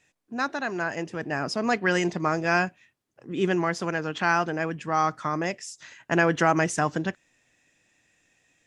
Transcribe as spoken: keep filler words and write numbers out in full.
not that I'm not into it now. So I'm like really into manga, even more so when I was a child, and I would draw comics and I would draw myself into